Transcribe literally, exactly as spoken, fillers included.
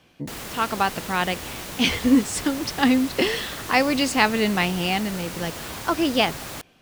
talk about the product, and sometimes I would just have it in my hand and they'd be like, okay, yes,